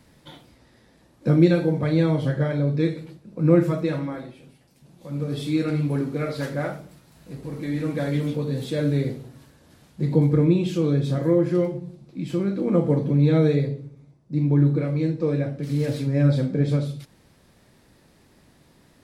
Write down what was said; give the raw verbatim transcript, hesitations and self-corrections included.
También acompañados acá en la U T E C, no olfatean mal ellos. Cuando decidieron involucrarse acá es porque vieron que había un potencial de, de compromiso, de desarrollo y sobre todo una oportunidad de, de involucramiento de las pequeñas y medianas empresas